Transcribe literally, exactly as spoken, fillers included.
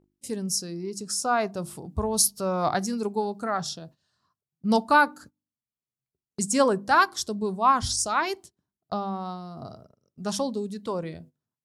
референсы этих сайтов просто один другого краше. Но как сделать так, чтобы ваш сайт э, дошел до аудитории?